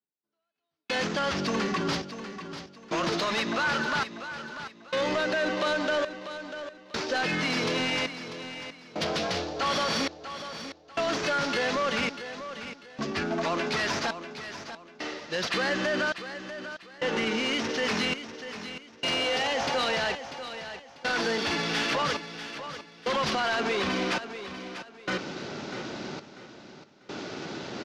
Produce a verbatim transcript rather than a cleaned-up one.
Portami barba ponga del pantalón tacti todos todos han de morir orquesta después de la que dijiste sí y estoy aquí pensando en ti por todo para mí.